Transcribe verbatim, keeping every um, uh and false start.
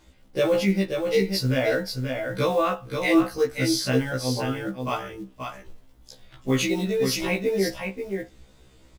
Then once you hit, then once you hit there, so there, go up, go and up, click the and center, click the center align button. button. What you're gonna do is type in your type in your